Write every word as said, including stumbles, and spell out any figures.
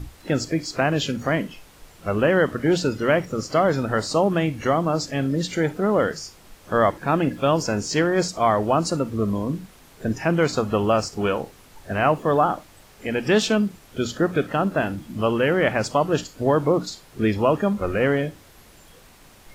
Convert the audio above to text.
She can speak Spanish and French. Valeria produces, directs, and stars in her soulmate dramas and mystery thrillers. Her upcoming films and series are Once on a Blue Moon, Contenders of the Lust Will, and Hell for Love. In addition to scripted content, Valeria has published four books. Please welcome Valeria